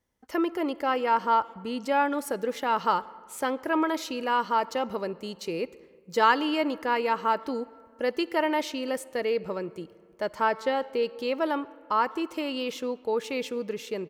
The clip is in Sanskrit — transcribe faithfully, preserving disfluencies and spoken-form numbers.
प्राथमिकनिकायाः बीजाणुसदृशाः संक्रमणशीलाः च भवन्ति चेत् जालीयनिकायाः तु प्रतिकरणशीलस्तरे भवन्ति, तथा च ते केवलं आतिथेयेषु कोशेषु दृश्यन्ते।